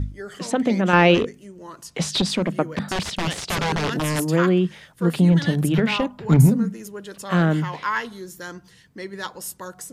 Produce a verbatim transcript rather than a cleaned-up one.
something that I it's just sort of a personal study right now. I'm really looking into leadership. What some of these widgets are and how I use them. Maybe that will spark some